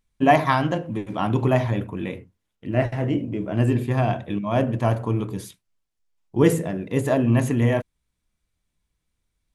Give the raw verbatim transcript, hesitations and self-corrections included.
اللائحة عندك بيبقى عندكم لائحة للكلية. اللائحة دي بيبقى نازل فيها المواد بتاعت كل قسم. واسأل اسأل الناس اللي هي